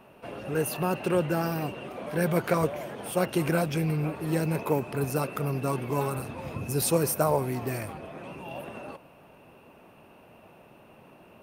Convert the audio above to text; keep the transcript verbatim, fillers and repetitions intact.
Le smatram da treba kao svaki građanin jednako pred zakonom da odgovara za svoje stavove i ideje.